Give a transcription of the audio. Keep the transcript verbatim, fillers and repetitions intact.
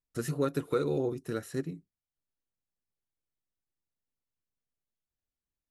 No sé si jugaste el juego o viste la serie.